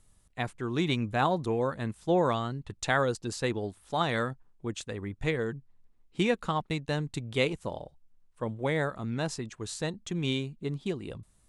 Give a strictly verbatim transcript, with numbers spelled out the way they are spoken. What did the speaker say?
After leading Valdor and Floron to Tara's disabled flyer, which they repaired, he accompanied them to Gaethal, from where a message was sent to me in Helium.